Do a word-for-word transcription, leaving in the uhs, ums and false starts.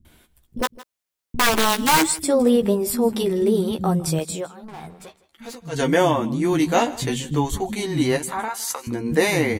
used to live in 소길리 on Jeju Island. 해석하자면 이효리가 제주도 소길리에 살았었는데